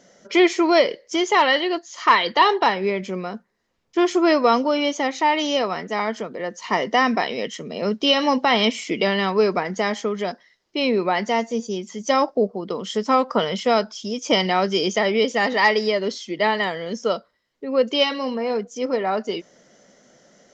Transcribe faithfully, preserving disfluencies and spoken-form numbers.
这是为接下来这个彩蛋版月之门，这是为玩过月下沙利叶玩家而准备的彩蛋版月之门，由 D M 扮演许亮亮为玩家收证，并与玩家进行一次交互互动。实操可能需要提前了解一下月下沙利叶的许亮亮人设，如果 D M 没有机会了解